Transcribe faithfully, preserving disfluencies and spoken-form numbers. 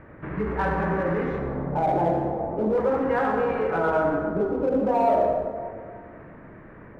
disadvantages. Uh, like in Yoga Vidya, we uh, basically the